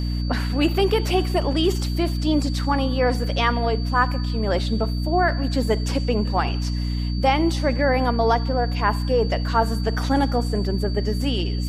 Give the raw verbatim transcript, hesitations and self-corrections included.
We think it takes at least fifteen to twenty years of amyloid plaque accumulation before it reaches a tipping point, then triggering a molecular cascade that causes the clinical symptoms of the disease.